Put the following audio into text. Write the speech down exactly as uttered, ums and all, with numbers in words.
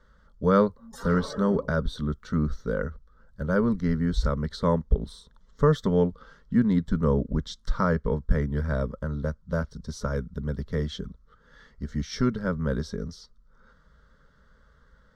Well, there is no absolute truth there, and I will give you some examples. First of all, you need to know which type of pain you have and let that decide the medication, if you should have medicines.